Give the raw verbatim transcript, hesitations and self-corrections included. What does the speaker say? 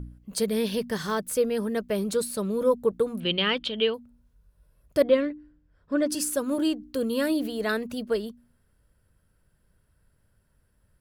जॾहिं हिक हादिसे में हुन पंहिंजो समूरो कुटुंब विञाए छॾियो, त ॼणु हुन जी समूरी दुनिया ई वीरानु थी पेई।